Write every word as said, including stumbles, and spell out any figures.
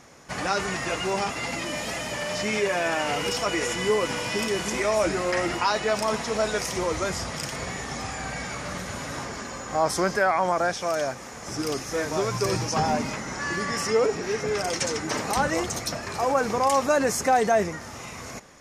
لازم تجربوها، شيء مش طبيعي. سيول هي سيول حاجه ما بتشوفها الا بسيول بس. اه سو انت يا عمر ايش رايك؟ سيول بعد سيول. هذه اول بروفه للسكاي دايفنج.